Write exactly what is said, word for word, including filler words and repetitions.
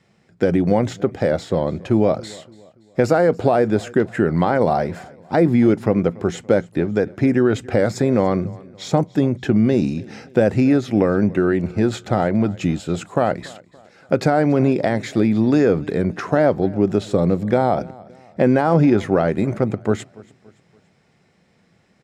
that He wants to pass on to us. As I apply this scripture in my life, I view it from the perspective that Peter is passing on something to me that he has learned during his time with Jesus Christ, a time when he actually lived and traveled with the Son of God. And now he is writing from the perspective